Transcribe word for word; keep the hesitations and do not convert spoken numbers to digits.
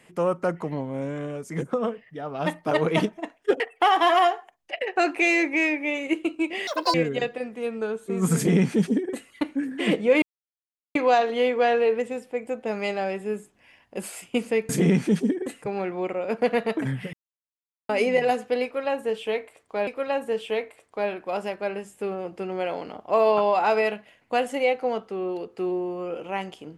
Todo está como, eh, así como, ya basta, güey. Ok, ok, ok. Ya te entiendo, sí. Sí. sí. Yo igual, yo igual, en ese aspecto también a veces sí soy sí. como el burro. Y de las películas de Shrek, ¿cuál, películas de Shrek, cuál, o sea, cuál es tu, tu número uno? O, a ver, ¿cuál sería como tu, tu ranking?